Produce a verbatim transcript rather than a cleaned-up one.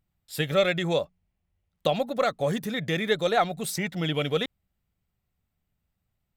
ଶୀଘ୍ର ରେଡି ହୁଅ! ତମକୁ ପରା କହିଥିଲି ଡେରିରେ ଗଲେ ଆମକୁ ସିଟ୍ ମିଳିବନି ବୋଲି ।